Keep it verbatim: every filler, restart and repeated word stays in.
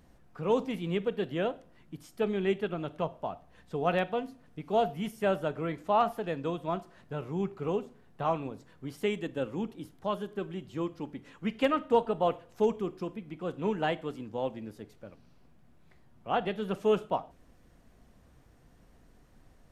Growth is inhibited here. It's stimulated on the top part. So what happens? Because these cells are growing faster than those ones, the root grows downwards. We say that the root is positively geotropic. We cannot talk about phototropic because no light was involved in this experiment. Right? That was the first part.